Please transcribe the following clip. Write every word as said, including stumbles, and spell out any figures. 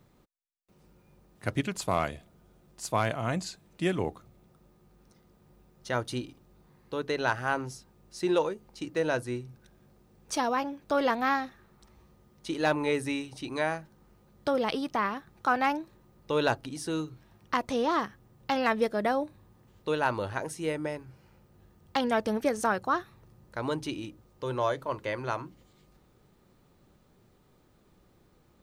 Kapitel zwei. zwei eins Dialog. Chào chị, tôi tên là Hans. Xin lỗi, chị tên là gì? Chào anh, tôi là Nga. Chị làm nghề gì, chị Nga? Tôi là y tá, còn anh? Tôi là kỹ sư. À thế à? Anh làm việc ở đâu? Tôi làm ở hãng xi em en. Anh nói tiếng Việt giỏi quá. Cảm ơn chị, tôi nói còn kém lắm.